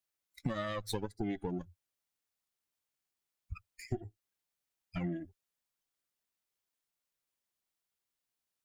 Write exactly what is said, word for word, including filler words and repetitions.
آه، اتشرفت بيك والله. حبيبي.